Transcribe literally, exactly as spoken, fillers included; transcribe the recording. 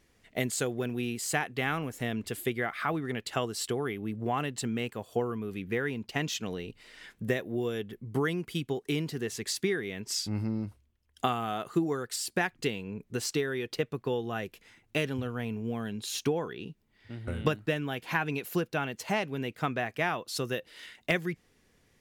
And so when we sat down with him to figure out how we were going to tell the story, we wanted to make a horror movie very intentionally that would bring people into this experience mm-hmm. uh, who were expecting the stereotypical, like, Ed and Lorraine Warren story, mm-hmm. but then, like, having it flipped on its head when they come back out, so that every